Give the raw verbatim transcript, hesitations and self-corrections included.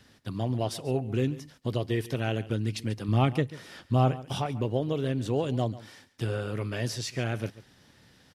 De man was ook blind, maar dat heeft er eigenlijk wel niks mee te maken. Maar oh, ik bewonderde hem zo. En dan de Romeinse schrijver